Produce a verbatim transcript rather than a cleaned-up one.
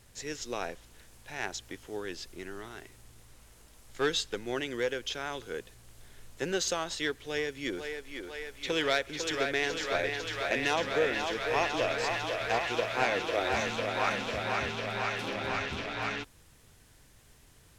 His life passed before his inner eye. First the morning red of childhood, then the saucier play of youth, till he ripens to the man's life, and now burns with hot lust after the higher prize.